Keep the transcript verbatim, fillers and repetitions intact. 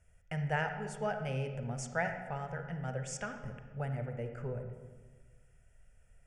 And that was what made the muskrat father and mother stop it whenever they could.